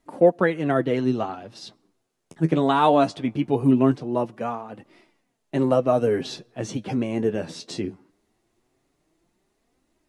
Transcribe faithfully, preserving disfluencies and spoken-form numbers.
incorporate in our daily lives that can allow us to be people who learn to love God and love others as He commanded us to.